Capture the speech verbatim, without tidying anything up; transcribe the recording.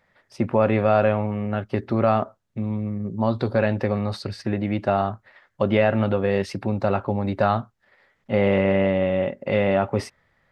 si può arrivare a un'architettura mh, molto coerente con il nostro stile di vita odierno, dove si punta alla comodità e, e a questi